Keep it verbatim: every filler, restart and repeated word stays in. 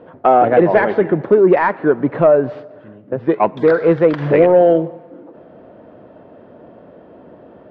Uh, it is actually completely accurate because the, there is a moral